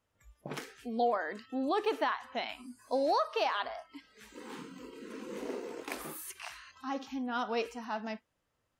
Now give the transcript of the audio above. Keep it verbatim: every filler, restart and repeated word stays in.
Lord, look at that thing. Look at it. I cannot wait to have my